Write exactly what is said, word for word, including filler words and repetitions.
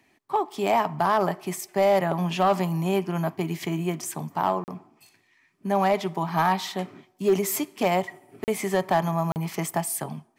Qual que é a bala que espera um jovem negro na periferia de São Paulo? Não é de borracha e ele sequer precisa estar numa manifestação.